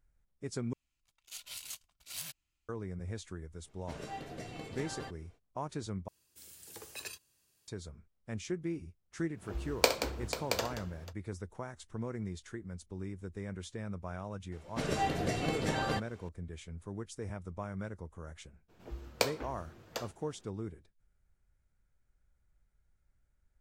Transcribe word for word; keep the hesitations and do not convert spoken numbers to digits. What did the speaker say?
It's a early in the history of this blog. Basically, autism autism, and should be treated for cure. It's called biomed because the quacks promoting these treatments believe that they understand the biology of autism and a medical condition for which they have the biomedical correction. They are, of course, deluded.